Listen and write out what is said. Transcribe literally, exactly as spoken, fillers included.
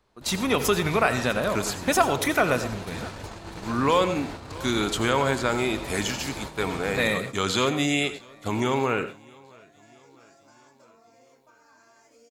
지분이 없어지는 건 아니잖아요. 그렇습니다. 회사가 어떻게 달라지는 거예요? 물론 그 조양호 회장이 대주주이기 때문에 네. 여전히 경영을